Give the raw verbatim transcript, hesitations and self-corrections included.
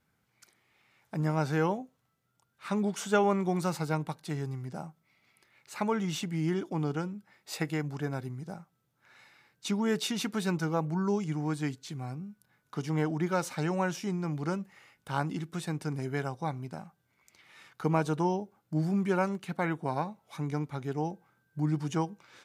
안녕하세요. 한국수자원공사 사장 박재현입니다. 삼월 이십이일 오늘은 세계 물의 날입니다. 지구의 칠십 퍼센트가 물로 이루어져 있지만 그중에 우리가 사용할 수 있는 물은 단 일 퍼센트 내외라고 합니다. 그마저도 무분별한 개발과 환경 파괴로 물 부족,